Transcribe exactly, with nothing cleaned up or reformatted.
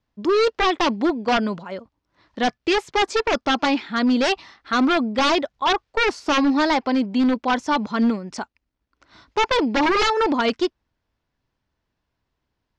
दुईपल्ट बुक गर्नुभयो र त्यसपछि पो तपाईँ हामीले हाम्रो गाइड अर्को समूहलाई पनि दिनुपर्छ भन्नुहुन्छ। तपाईँ बहुलाउनु भयो कि?